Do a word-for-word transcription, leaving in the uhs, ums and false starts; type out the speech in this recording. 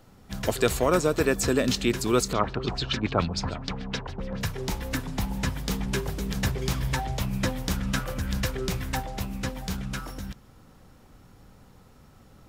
Auf der Vorderseite der Zelle entsteht so das charakteristische Gittermuster.